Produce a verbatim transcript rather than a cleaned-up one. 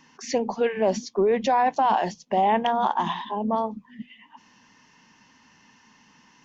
included a screwdriver, a spanner, a hammer.